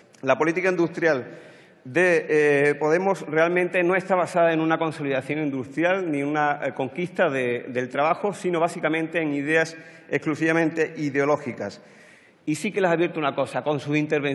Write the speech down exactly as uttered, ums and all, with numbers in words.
La política industrial de eh, Podemos realmente no está basada en una consolidación industrial ni una eh, conquista de, del trabajo, sino básicamente en ideas exclusivamente ideológicas. Y sí que les advierto una cosa, con sus intervenciones